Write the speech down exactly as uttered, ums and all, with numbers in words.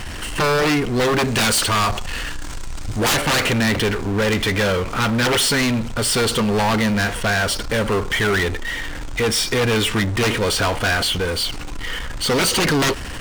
fully loaded desktop, Wi-Fi connected, ready to go. I've never seen a system log in that fast ever, period. It's, it is ridiculous how fast it is. So let's take a look